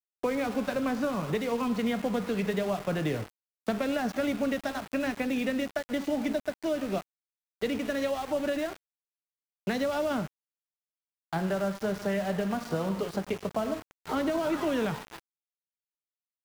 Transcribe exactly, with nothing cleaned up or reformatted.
Kau ingat aku tak ada masa. Jadi orang macam ni apa betul kita jawab pada dia? Sampai last kali pun dia tak nak kenalkan diri dan dia tak, dia suruh kita teka juga. Jadi kita nak jawab apa pada dia? Nak jawab apa? Anda rasa saya ada masa untuk sakit kepala? Ah, jawab itu je lah.